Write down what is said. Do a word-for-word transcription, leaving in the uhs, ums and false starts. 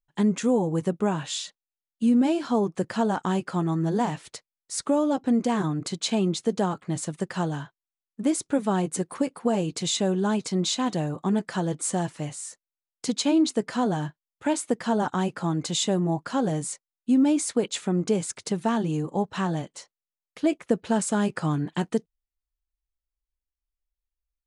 and draw with a brush. You may hold the color icon on the left, scroll up and down to change the darkness of the color. This provides a quick way to show light and shadow on a colored surface. To change the color, press the color icon to show more colors. You may switch from disk to value or palette. Click the plus icon at the